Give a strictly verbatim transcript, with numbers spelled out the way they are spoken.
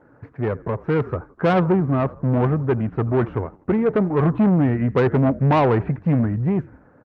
процесса, каждый из нас может добиться большего. При этом рутинные и поэтому малоэффективные действия